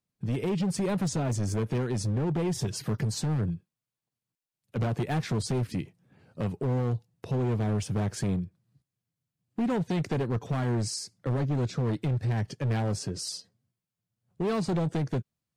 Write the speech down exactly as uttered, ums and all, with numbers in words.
The agency emphasizes that there is no basis for concern about the actual safety of oral poliovirus vaccine. We don't think that it requires a regulatory impact analysis. We also don't think that